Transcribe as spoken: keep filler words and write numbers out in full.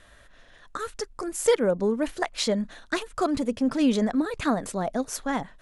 After considerable reflection, I have come to the conclusion that my talents lie elsewhere.